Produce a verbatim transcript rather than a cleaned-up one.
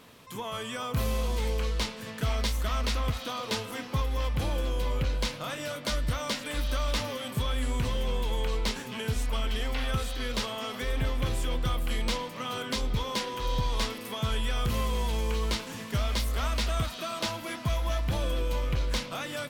Твоя роль, как в картах Таро, выпала боль, а я, как каждый второй, твою роль не спалил я сперва. Верю во все, как в кино про любовь. Твоя роль, как в картах Таро, выпала боль, а я,